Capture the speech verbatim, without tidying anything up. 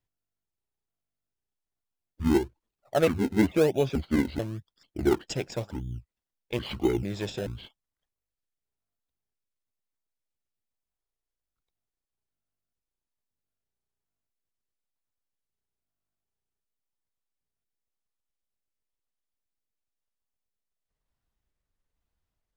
Yeah. I mean, we thought it wasn't from, you know, TikTok and Instagram musicians.